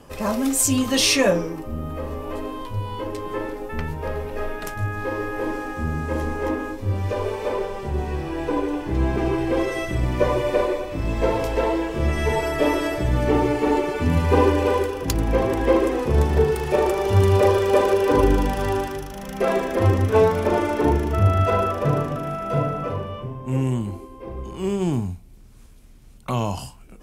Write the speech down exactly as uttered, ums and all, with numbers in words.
Come and see the show.